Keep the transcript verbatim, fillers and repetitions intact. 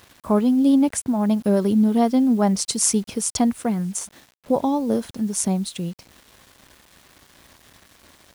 Accordingly, next morning early, Nureddin went to seek his ten friends, who all lived in the same street.